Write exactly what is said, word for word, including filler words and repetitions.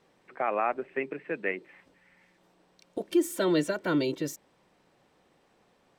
escalada sem precedentes. O que são exatamente